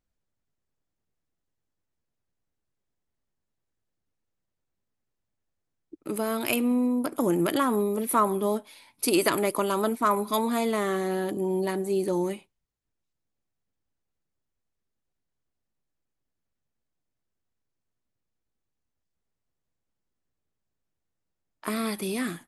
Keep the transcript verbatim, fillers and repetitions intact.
Vâng, em vẫn ổn, vẫn làm văn phòng thôi. Chị dạo này còn làm văn phòng không hay là làm gì rồi? À thế à?